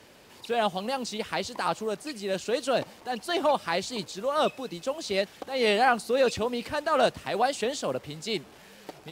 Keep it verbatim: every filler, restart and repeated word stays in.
虽然黄亮旗还是打出了自己的水准，但最后还是以直落二不敌中贤，但也让所有球迷看到了台湾选手的拼劲。